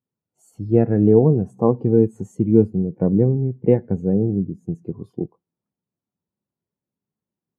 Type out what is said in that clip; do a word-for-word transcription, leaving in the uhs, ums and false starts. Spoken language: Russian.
Сьерра-Леоне сталкивается с серьезными проблемами при оказании медицинских услуг.